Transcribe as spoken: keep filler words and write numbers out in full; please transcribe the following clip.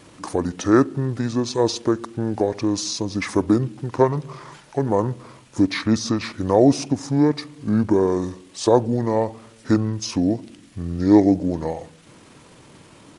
Qualitäten dieses Aspekten Gottes sich verbinden können und man wird schließlich hinausgeführt über Saguna hin zu Nirguna.